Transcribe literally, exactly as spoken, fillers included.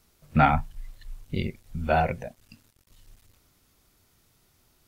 na i världen.